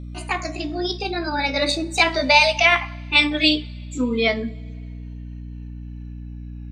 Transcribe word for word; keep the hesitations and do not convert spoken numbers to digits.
è stato attribuito in onore dello scienziato belga Henri Julien.